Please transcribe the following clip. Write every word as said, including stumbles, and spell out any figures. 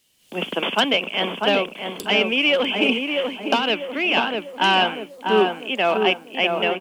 with the funding, and funding. so and I immediately, I immediately thought of Freon. Um, um, you know, I I know.